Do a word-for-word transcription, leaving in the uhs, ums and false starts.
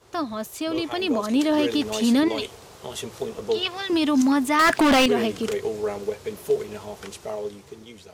त हँस्यौली पनि भनिरहेकी थिइनन् नि, केवल मेरो मजाक उडाइरहेकी।